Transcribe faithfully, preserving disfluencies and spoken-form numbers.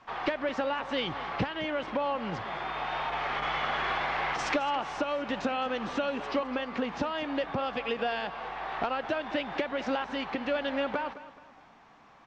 Gebre Selassie, can he respond? Scar so determined, so strong mentally, timed it perfectly there, and I don't think Gebre Selassie can do anything about it.